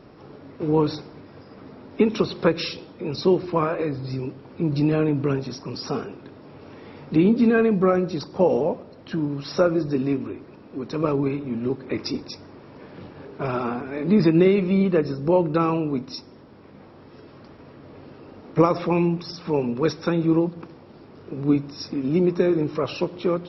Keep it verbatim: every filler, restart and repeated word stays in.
was introspection insofar as the engineering branch is concerned. The engineering branch is called to service delivery, whatever way you look at it. Uh, this is a navy that is bogged down with platforms from Western Europe, with limited infrastructure